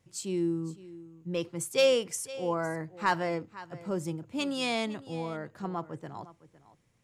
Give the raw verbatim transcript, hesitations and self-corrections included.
to make mistakes or have a opposing opinion or come up with an alternative.